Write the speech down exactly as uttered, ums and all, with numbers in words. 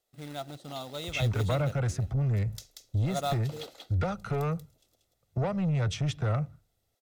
Film आपने सुना होगा ये. Și întrebarea care se pune este dacă oamenii aceștia